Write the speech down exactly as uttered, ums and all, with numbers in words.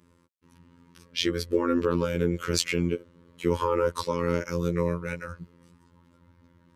She was born in Berlin and christened Johanna Clara Eleanor Renner.